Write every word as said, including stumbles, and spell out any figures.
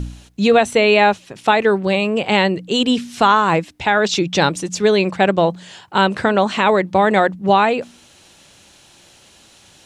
U S A F fighter wing and eighty-five parachute jumps. It's really incredible. Um, Colonel Howard Barnard, why